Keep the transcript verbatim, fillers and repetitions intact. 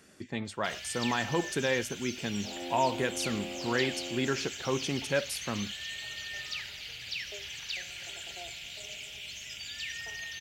things right. So my hope today is that we can all get some great leadership coaching tips from